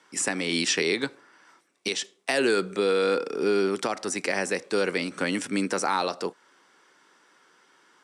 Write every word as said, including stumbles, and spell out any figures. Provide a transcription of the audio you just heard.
személyiség, és előbb ö, ö, tartozik ehhez egy törvénykönyv, mint az állatok.